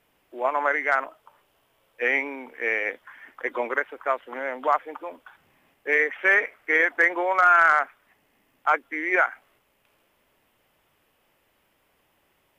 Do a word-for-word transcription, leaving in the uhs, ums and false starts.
cubano-americano en eh, el Congreso de Estados Unidos en Washington. Eh, sé que tengo una actividad